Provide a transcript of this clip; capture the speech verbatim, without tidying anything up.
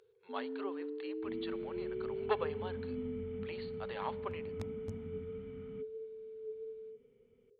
Microwave தீப்பிடிச்சிருமோன்னு எனக்கு ரொம்ப பயமா இருக்கு. ப்ளீஸ் அதை ஆஃப் பண்ணிடு.